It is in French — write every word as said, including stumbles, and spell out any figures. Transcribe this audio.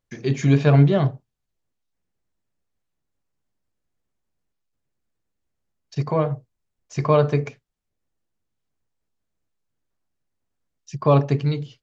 Et tu le fermes bien. C'est quoi? C'est quoi la tech? C'est quoi la technique?